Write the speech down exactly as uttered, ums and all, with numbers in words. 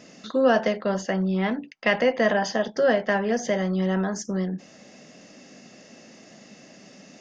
Esku bateko zainean kateterra sartu eta bihotzeraino eraman zuen.